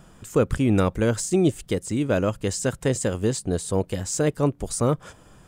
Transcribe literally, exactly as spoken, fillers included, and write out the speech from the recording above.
toutefois pris une ampleur significative alors que certains services ne sont qu'à cinquante pour cent